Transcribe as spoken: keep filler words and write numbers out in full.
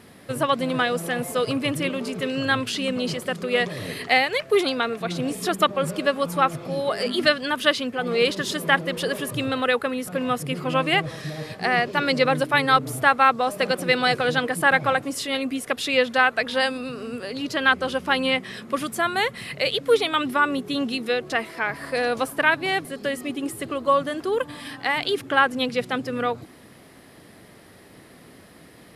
Zawody nie mają sensu, im więcej ludzi, tym nam przyjemniej się startuje. No i później mamy właśnie Mistrzostwa Polski we Włocławku i we, na wrzesień planuję jeszcze trzy starty, przede wszystkim Memoriał Kamili Skolimowskiej w Chorzowie. Tam będzie bardzo fajna obstawa, bo z tego co wiem moja koleżanka Sara Kolak, mistrzyni olimpijska, przyjeżdża, także liczę na to, że fajnie porzucamy. I później mam dwa meetingi w Czechach, w Ostrawie, to jest meeting z cyklu Golden Tour i w Kladnie, gdzie w tamtym roku